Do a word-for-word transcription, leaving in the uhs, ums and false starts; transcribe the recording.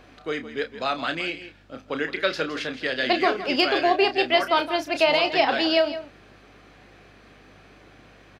कोई बामानी political solution किया जाए। ये तो वो भी अपनी प्रेस कॉन्फ्रेंस में कह रहे हैं कि अभी ये